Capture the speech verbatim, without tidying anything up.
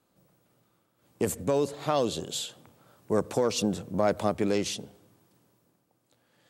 if both houses were apportioned by population.